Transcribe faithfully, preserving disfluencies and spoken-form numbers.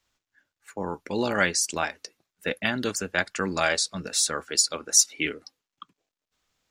For polarized light, the end of the vector lies on the surface of the sphere.